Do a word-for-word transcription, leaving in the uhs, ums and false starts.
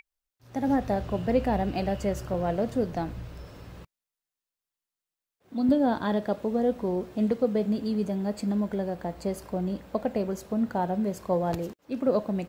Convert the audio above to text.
తర్వాత కొబ్బరి కారం ఎలా చేసుకోవాలో చూద్దాం. ముందుగా అర కప్పు వరకు ఎండు కొబ్బరిని ఈ విధంగా చిన్న ముక్కలుగా కట్ చేసుకొని ఒక టేబుల్ స్పూన్ కారం వేసుకోవాలి. ఇప్పుడు ఒక